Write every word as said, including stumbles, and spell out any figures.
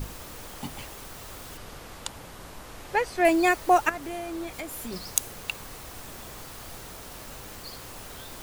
Fesre nyakpɔ aɖee nye esi.